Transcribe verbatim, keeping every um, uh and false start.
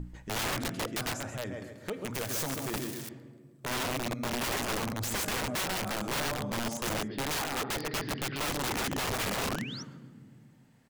Et c'est qui est grâce à elle. Oui. Donc la santé. On ne s'attend pas à avoir dans ces métiers-là. Est-ce que c'est quelque chose qui est